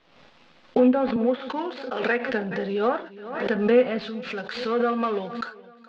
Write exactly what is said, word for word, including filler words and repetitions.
Un dels músculs, el recte anterior, també és un flexor del maluc.